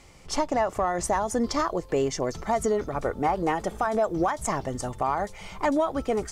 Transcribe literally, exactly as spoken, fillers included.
Check it out for ourselves and chat with Bayshore's President Robert Magna to find out what's happened so far and what we can expect